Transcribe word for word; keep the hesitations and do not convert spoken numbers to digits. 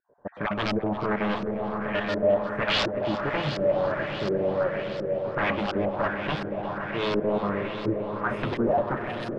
l'abbonamento è per